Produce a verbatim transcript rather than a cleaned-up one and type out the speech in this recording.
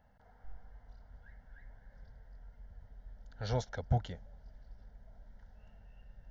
жестко пуки